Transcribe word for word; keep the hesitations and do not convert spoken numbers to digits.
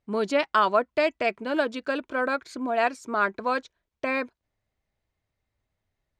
म्हजे आवडटे technological products म्हळ्यार स्मार्ट वॉच, टॅब